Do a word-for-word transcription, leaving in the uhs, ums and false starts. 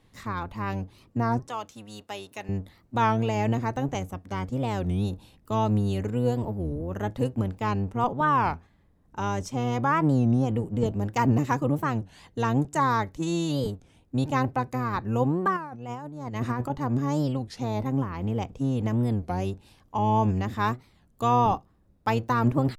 ข่าวทางหน้าจอทีวีไปกันบางแล้วนะคะตั้งแต่สัปดาห์ที่แล้วนี่ก็มีเรื่องโอ้โหระทึกเหมือนกันเพราะว่าแชร์บ้านนี้เนี่ยดุเดือดเหมือนกันนะคะคุณผู้ฟังหลังจากที่มีการประกาศล้มบ้านแล้วเนี่ยนะคะก็ทำให้ลูกแชร์ทั้งหลายนี่แหละที่นำเงินไปออมนะคะก็ไปตามทวงถ